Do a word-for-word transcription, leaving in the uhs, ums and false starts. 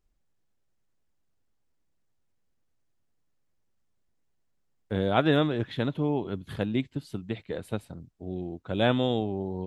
آه، عادل امام اكشناته بتخليك تفصل ضحك اساسا، وكلامه